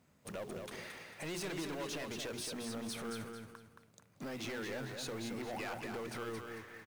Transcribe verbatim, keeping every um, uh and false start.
And he's going to be at the World Championships. I mean, he runs for Nigeria, so he, he won't yeah, have to yeah. go through